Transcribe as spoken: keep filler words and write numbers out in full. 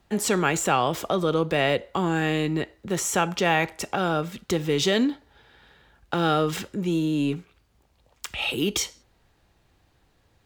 censor myself a little bit on the subject of division, of the hate